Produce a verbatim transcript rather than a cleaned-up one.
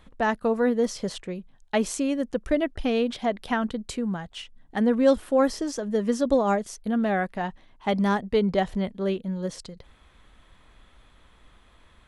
back over this history, I see that the printed page had counted too much, and the real forces of the visible arts in America had not been definitely enlisted.